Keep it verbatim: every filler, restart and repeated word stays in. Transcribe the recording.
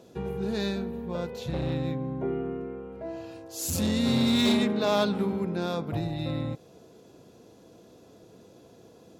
Si la luna brilla